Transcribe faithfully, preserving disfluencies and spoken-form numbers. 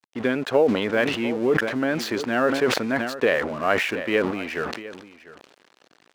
He then told me that he would commence his narrative the next day when I should be at leisure.